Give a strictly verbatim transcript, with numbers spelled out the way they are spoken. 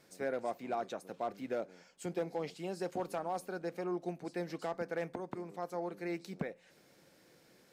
sferă va fi la această partidă. Suntem conștienți de forța noastră, de felul cum putem juca pe teren propriu în fața oricărei echipe.